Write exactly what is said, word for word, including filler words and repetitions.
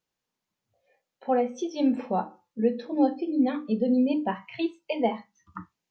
Pour la sixième fois, le tournoi féminin est dominé par Chris Evert.